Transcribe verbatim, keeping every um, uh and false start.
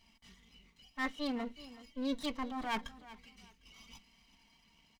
Афина, Никита дурак.